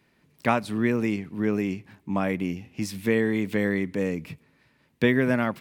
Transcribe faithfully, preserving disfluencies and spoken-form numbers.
God's really, really mighty. He's very, very big. Bigger than our